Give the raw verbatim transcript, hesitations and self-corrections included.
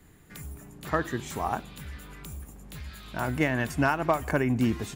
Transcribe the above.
cartridge slot. Now again, it's not about cutting deep, it's